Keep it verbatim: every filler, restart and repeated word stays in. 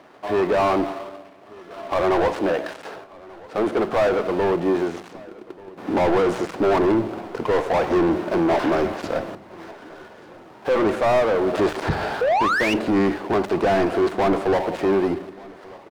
You're going, I don't know what's next. So I'm just going to pray that the Lord uses my words this morning to glorify Him and not me. So, Heavenly Father, we just we thank You once again for this wonderful opportunity